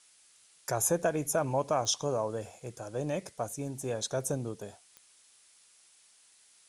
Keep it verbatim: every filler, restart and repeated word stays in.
Kazetaritza mota asko daude eta denek pazientzia eskatzen dute.